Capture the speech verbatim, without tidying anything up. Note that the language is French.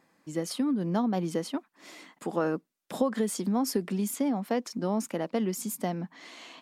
de normalisation pour euh, progressivement se glisser en fait dans ce qu'elle appelle le système.